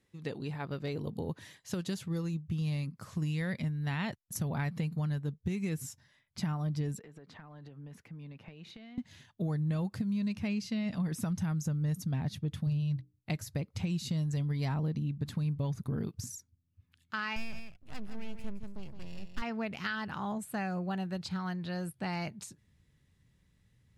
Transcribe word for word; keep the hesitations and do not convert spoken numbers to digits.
that we have available. So just really being clear in that. So I think one of the biggest challenges is a challenge of miscommunication or no communication, or sometimes a mismatch between expectations and reality between both groups. I agree completely. I would add also one of the challenges that